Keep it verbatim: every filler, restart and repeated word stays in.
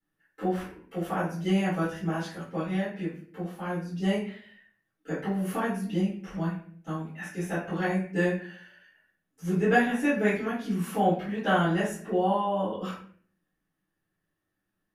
Pour f pour faire du bien à votre image corporelle, puis pour faire du bien, ben, pour vous faire du bien, point. Donc, est-ce que ça pourrait être de vous débarrasser de vêtements qui vous font plus dans l'espoir